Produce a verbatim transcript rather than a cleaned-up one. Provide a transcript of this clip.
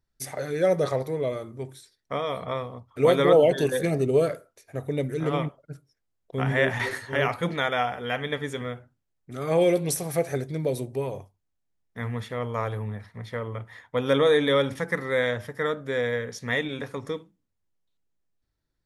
يصح- ياخدك على طول على البوكس. اه اه الواد ولا ده الواد. لو عطر فينا دلوقتي احنا كنا بنقل منه. اه كنا هي... هيعاقبنا على اللي عملنا فيه زمان. اه هو الواد مصطفى فتحي الاتنين بقى ظباط. آه، ما شاء الله عليهم يا اخي، ما شاء الله. ولا الواد اللي هو فاكر، فاكر الواد اسماعيل اللي دخل طب.